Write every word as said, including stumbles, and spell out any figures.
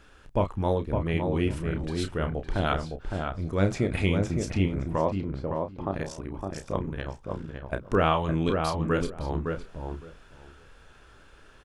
Buck Mulligan Buck made Mulligan way for him to scramble past, past, and glancing at Haynes and Stevens crossed himself piously with his thumbnail, thumbnail at brow and lips and breastbone.